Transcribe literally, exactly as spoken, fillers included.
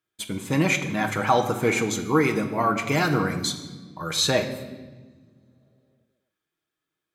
has been finished, and after health officials agree that large gatherings are safe.